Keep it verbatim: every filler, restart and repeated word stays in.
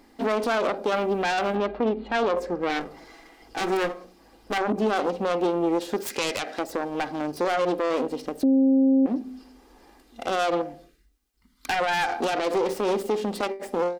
Ich wollte halt auch gerne die Meinung der Polizei dazu hören. Also, warum die halt nicht mehr gegen diese Schutzgelderpressungen machen und so, aber die wollten sich dazu. Ähm, aber ja, bei so essayistischen Texten